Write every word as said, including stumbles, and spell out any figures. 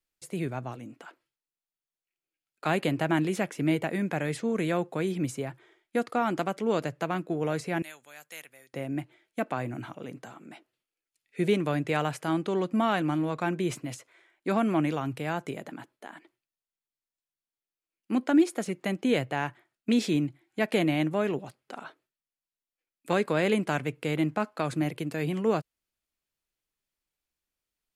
hyvä valinta. Kaiken tämän lisäksi meitä ympäröi suuri joukko ihmisiä, jotka antavat luotettavan kuuloisia neuvoja terveyteemme ja painonhallintaamme. Hyvinvointialasta on tullut maailmanluokan bisnes, johon moni lankeaa tietämättään. Mutta mistä sitten tietää, mihin ja keneen voi luottaa? Voiko elintarvikkeiden pakkausmerkintöihin luottaa?